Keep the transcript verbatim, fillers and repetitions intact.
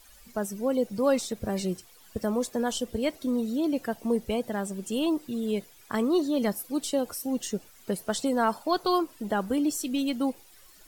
позволит дольше прожить, потому что наши предки не ели, как мы, пять раз в день, и они ели от случая к случаю, то есть пошли на охоту, добыли себе еду,